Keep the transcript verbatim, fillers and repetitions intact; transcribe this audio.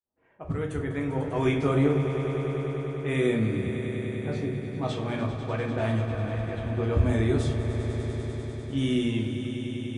Aprovecho que tengo auditorio. Eh, casi más o menos cuarenta años en este asunto de los medios. Y